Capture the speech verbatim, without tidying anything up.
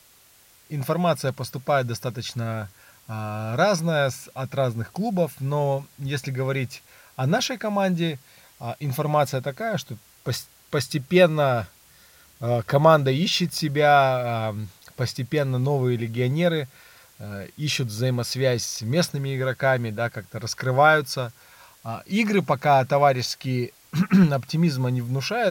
информация поступает достаточно а, разная от разных клубов, но если говорить о нашей команде, а, информация такая, что пос- постепенно а, команда ищет себя, а, постепенно новые легионеры а, ищут взаимосвязь с местными игроками, да, как-то раскрываются. А, игры пока товарищеские оптимизма не внушают.